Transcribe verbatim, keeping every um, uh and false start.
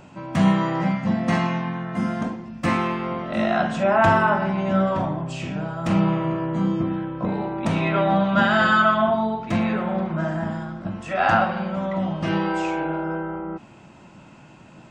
Yeah, I drive your truck. Hope you don't mind, I hope you don't mind. I drive your